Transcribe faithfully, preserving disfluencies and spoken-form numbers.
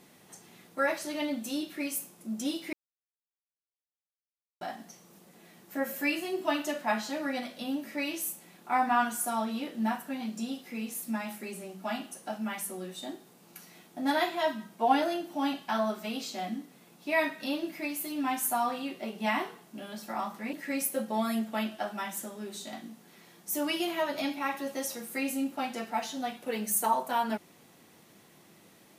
We're actually going to decrease, decrease solvent. For freezing point of pressure, we're going to increase our amount of solute, and that's going to decrease my freezing point of my solution. And then I have boiling point elevation. Here I'm increasing my solute again, notice for all three, increase the boiling point of my solution. So we can have an impact with this for freezing point depression, like putting salt on the